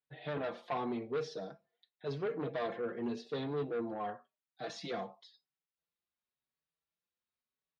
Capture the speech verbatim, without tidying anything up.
Hannafami Wissa has written about her in his family memoir "Asyaupt".